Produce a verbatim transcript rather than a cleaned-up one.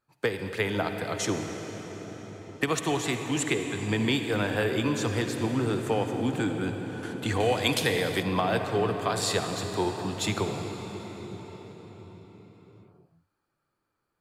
bag den planlagte aktion. Det var stort set budskabet, men medierne havde ingen som helst mulighed for at få uddybet de hårde anklager ved den meget korte presseseance på Politigården.